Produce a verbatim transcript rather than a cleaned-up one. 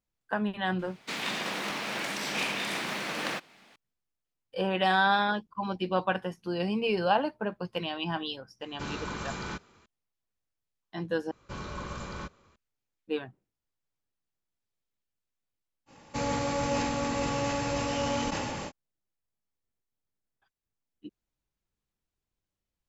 caminando. Era como tipo aparte estudios individuales, pero pues tenía mis amigos, tenía mi grupo. Entonces, dime.